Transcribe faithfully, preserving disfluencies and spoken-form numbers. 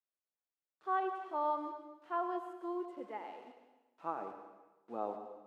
Hi, Tom. How was school today? Hi. Well,